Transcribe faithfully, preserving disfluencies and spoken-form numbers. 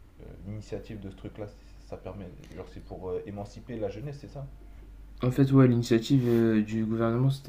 l'initiative de ce truc-là, ça permet, genre c'est pour euh, émanciper la jeunesse, c'est ça? En fait, ouais, l'initiative euh, du gouvernement, c'était